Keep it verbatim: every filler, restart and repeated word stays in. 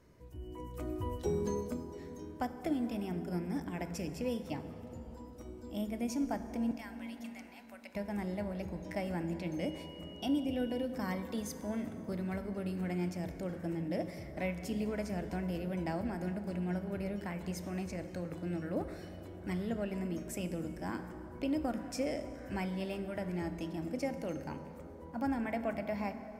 പത്ത് മിനിറ്റ് ഇനി നമുക്കിതൊന്ന് അടച്ച് വെച്ച് വേവിക്കാം. ഏകദേശം പത്ത് മിനിറ്റ് ആകുമ്പോഴേക്കും തന്നെ പൊട്ടറ്റോ ഒക്കെ നല്ലപോലെ കുക്കായി വന്നിട്ടുണ്ട്. ഇനി ഇതിലോട്ടൊരു കാൽ ടീസ്പൂൺ കുരുമുളക് പൊടിയും കൂടെ ഞാൻ ചേർത്ത് കൊടുക്കുന്നുണ്ട്. റെഡ് ചില്ലി കൂടെ ചേർത്തുകൊണ്ട് എരിവുണ്ടാവും, അതുകൊണ്ട് കുരുമുളക് പൊടി ഒരു കാൽ ടീസ്പൂണേ ചേർത്ത് കൊടുക്കുന്നുള്ളൂ. നല്ലപോലെ ഒന്ന് മിക്സ് ചെയ്ത് കൊടുക്കുക. പിന്നെ കുറച്ച് മല്ലിയിലയും കൂടെ അതിനകത്തേക്ക് നമുക്ക് ചേർത്ത് കൊടുക്കാം. അപ്പോൾ നമ്മുടെ പൊട്ടറ്റോ ഹാക്ക്